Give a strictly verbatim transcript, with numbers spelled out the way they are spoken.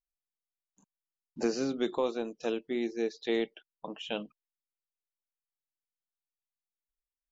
This is because enthalpy is a state function.